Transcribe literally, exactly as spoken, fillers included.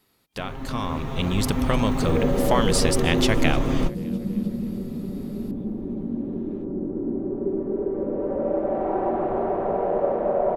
dot com and use the promo code pharmacist at checkout.